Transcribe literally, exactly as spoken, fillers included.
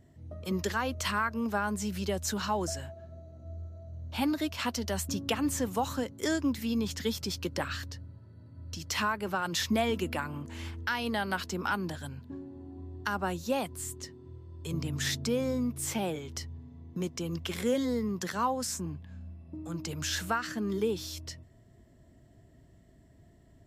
In drei Tagen waren sie wieder zu Hause. Henrik hatte das die ganze Woche irgendwie nicht richtig gedacht. Die Tage waren schnell gegangen, einer nach dem anderen. Aber jetzt, in dem stillen Zelt, mit den Grillen draußen und dem schwachen Licht,